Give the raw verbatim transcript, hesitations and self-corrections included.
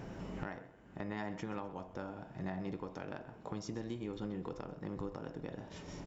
right? And then I drink a lot of water, and then I need to go toilet. Coincidentally, he also need to go toilet. Then we go toilet together.